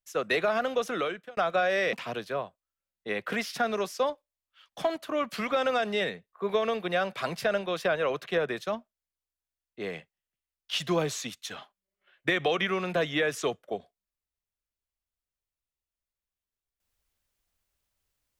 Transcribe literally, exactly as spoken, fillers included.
그래서 내가 하는 것을 넓혀 나가에 다르죠. 예, 크리스찬으로서 컨트롤 불가능한 일, 그거는 그냥 방치하는 것이 아니라 어떻게 해야 되죠? 예, 기도할 수 있죠. 내 머리로는 다 이해할 수 없고.